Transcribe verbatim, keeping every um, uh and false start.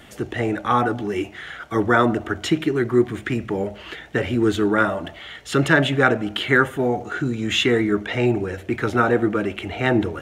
the pain audibly around the particular group of people that he was around. Sometimes you got to be careful who you share your pain with, because not everybody can handle it.